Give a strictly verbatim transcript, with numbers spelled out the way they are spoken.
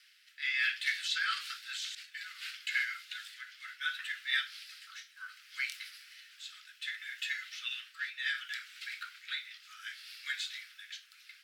And to the south of this new tube, they're going to put another tube in the first part of the week. So the two new tubes on Green Avenue will be completed by Wednesday of next week.